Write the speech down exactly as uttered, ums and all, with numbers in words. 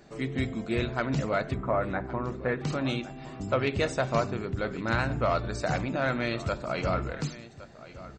توی گوگل همین عبارت کار نکن رو سرچ کنید تا به یکی از صفحات وبلاگ من به آدرس امین آرامش دات آی آر برسید.